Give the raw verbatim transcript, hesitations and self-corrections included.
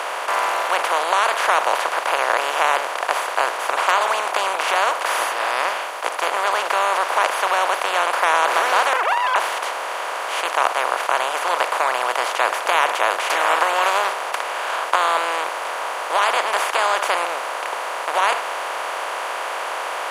went to a lot of trouble to prepare. He had a, a, some Halloween-themed jokes mm-hmm. that didn't really go over quite so well with the young crowd. My mother, she thought they were funny. He's a little bit corny with his jokes, dad jokes. You remember one of them? Um, why didn't the skeleton, why